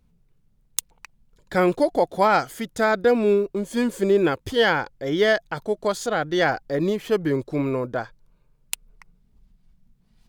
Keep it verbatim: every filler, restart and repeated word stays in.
Kanko kɔkɔɔ a fitaa da mu mfimfini na pea a ɛyɛ akokɔsrade a ani hwɛ benkum no da.